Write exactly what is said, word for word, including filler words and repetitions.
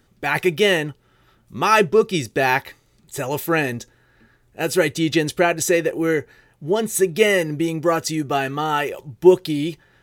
Back again. MyBookie's back. Tell a friend. That's right, D-Gens. Proud to say that we're once again being brought to you by MyBookie.